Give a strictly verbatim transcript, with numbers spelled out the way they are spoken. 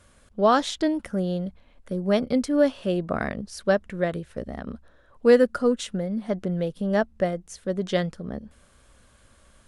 Washed and clean, they went into a hay barn swept ready for them, where the coachman had been making up beds for the gentlemen.